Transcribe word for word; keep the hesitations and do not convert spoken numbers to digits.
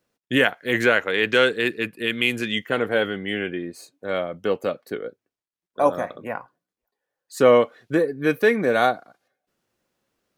Yeah, exactly. It does. It, it, it means that you kind of have immunities uh, built up to it. Okay. Um, yeah. So the the thing that I